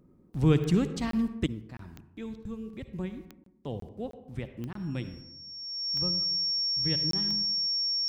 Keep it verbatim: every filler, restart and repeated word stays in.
vừa chứa chan tình cảm yêu thương biết mấy Tổ quốc Việt Nam mình. Vâng, Việt Nam,